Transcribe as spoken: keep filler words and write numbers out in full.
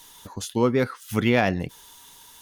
условиях в реальной